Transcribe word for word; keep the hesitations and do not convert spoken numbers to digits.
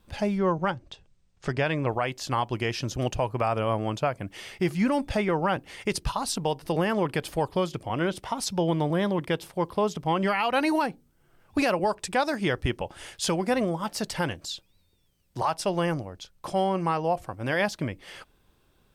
pay your rent, forgetting the rights and obligations, and we'll talk about it in one second. If you don't pay your rent, it's possible that the landlord gets foreclosed upon, and it's possible when the landlord gets foreclosed upon, you're out anyway. We got to work together here, people. So we're getting lots of tenants, lots of landlords calling my law firm, and they're asking me,